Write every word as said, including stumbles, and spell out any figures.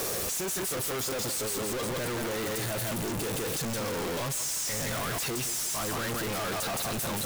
Since it's our first episode, what better way to have people get, get to know us and our tastes by ranking our top ten films